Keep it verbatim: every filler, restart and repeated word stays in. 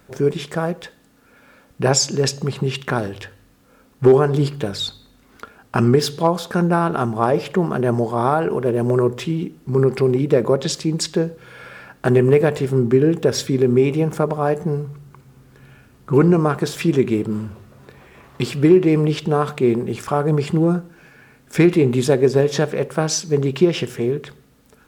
Würdigkeit, das lässt mich nicht kalt. Woran liegt das? Am Missbrauchsskandal, am Reichtum, an der Moral oder der Monotonie der Gottesdienste, an dem negativen Bild, das viele Medien verbreiten? Gründe mag es viele geben. Ich will dem nicht nachgehen. Ich frage mich nur, fehlt in dieser Gesellschaft etwas, wenn die Kirche fehlt?